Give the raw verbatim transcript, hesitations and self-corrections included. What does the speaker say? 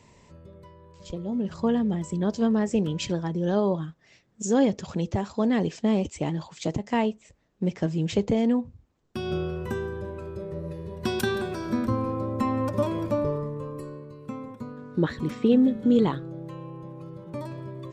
שלום לכל המאזינות והמאזינים של רדיו לאורה. זוהי התוכנית האחרונה לפני היציאה לחופשת הקיץ. מקווים שתהנו. מחליפים מילה.